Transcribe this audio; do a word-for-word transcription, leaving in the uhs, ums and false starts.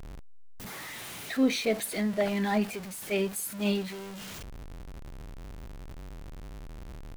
two ships in the United States Navy.